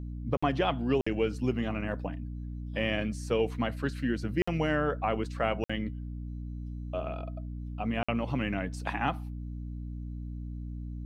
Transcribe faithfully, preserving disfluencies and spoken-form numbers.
but my job really was living on an airplane. And so for my first few years of VMware, I was traveling, uh, I mean, I don't know how many nights, half,